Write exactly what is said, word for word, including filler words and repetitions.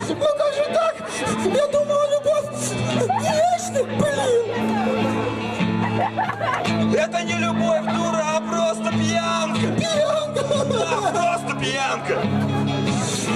Ну как же так? Я думала, любовь не вечная, блин. Это не любовь, дура, а просто пьянка. Пьянка? Да, просто пьянка.